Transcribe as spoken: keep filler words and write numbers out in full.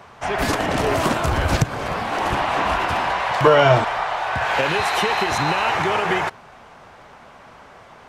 Bruh. And this kick is not going to be...